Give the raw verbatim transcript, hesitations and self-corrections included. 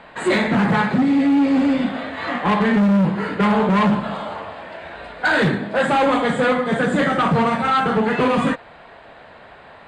Senta aqui. Abrindo. Não, não. Ei, essa rua que você, que você chega da fora, porque todos